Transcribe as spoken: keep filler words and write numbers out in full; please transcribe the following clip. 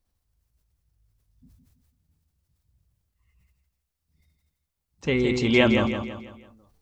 Sí, chileando.